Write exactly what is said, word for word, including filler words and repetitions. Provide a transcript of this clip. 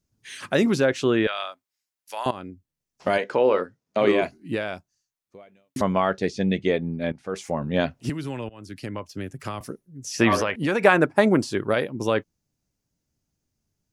I think it was actually uh, Vaughn, right? Kohler. Oh who, yeah, yeah. Who I know from Arte Syndicate and, and First Form. Yeah, he was one of the ones who came up to me at the conference. He was like, "You're the guy in the penguin suit, right?" I was like,